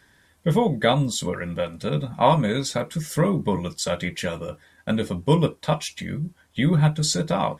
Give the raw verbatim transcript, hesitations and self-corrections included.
Before guns were invented, armies had to throw bullets at each other, and if a bullet touched you, you had to sit out.